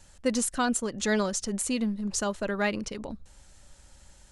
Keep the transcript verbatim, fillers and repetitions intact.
The disconsolate journalist had seated himself at a writing table.